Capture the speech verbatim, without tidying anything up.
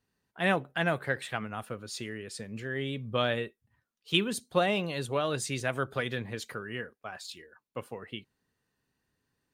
I know, I know Kirk's coming off of a serious injury, but he was playing as well as he's ever played in his career last year before he